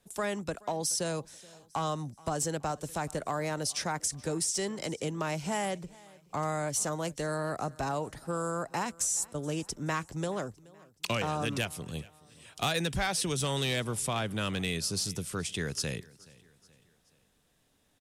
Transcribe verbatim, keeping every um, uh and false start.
friend, but also um, buzzing about the fact that Ariana's tracks ghostin' and In My Head are sound like they're about her ex, the late Mac Miller. Oh, yeah, um, definitely. Uh, in the past, it was only ever five nominees. This is the first year it's eight.